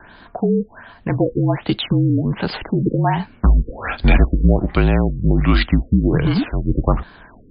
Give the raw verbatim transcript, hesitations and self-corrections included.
nebo investiční cestou budeme. Ne, to je úplně důležitější věc. Mm-hmm.